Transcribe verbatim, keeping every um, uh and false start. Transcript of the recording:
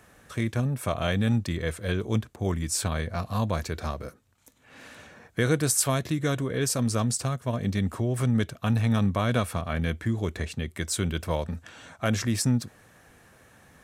Tretern, Vereinen, D F L und Polizei erarbeitet habe. Während des Zweitligaduells am Samstag war in den Kurven mit Anhängern beider Vereine Pyrotechnik gezündet worden. Anschließend